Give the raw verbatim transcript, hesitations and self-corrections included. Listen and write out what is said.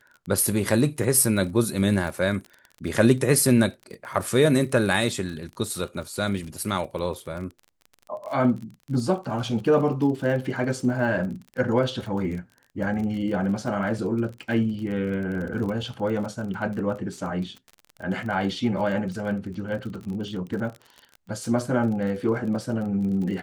بس بيخليك تحس انك جزء منها، فاهم؟ بيخليك تحس انك حرفيا انت اللي عايش ال- القصة ذات نفسها، مش بتسمعها وخلاص، فاهم؟ آه، بالظبط. علشان كده برضو فاهم في حاجة اسمها الرواية الشفوية. يعني يعني مثلا أنا عايز أقول لك أي آه، رواية شفوية مثلا لحد دلوقتي لسه عايشة. يعني إحنا عايشين أه يعني في زمن الفيديوهات والتكنولوجيا وكده. بس مثلا في واحد مثلا